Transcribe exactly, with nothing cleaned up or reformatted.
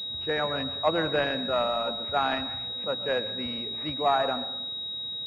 challenge other than the designs such as the Z-Glide on